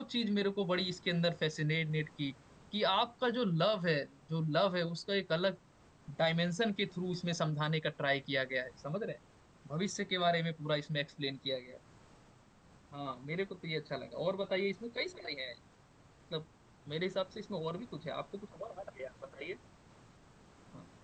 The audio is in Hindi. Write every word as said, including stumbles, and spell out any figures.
चीज़ मेरे को बड़ी इसके अंदर फ़ैसिनेट की, कि आपका जो लव है जो लव है उसका एक अलग डायमेंशन के थ्रू इसमें समझाने का ट्राई किया गया है, समझ रहे हैं? भविष्य के बारे में पूरा इसमें एक्सप्लेन किया गया है। हाँ, मेरे को तो ये अच्छा लगा। और बताइए, इसमें कई सारे हैं, मतलब मेरे हिसाब से इसमें और भी कुछ है, आपको कुछ और आ गया बताइए। हाँ।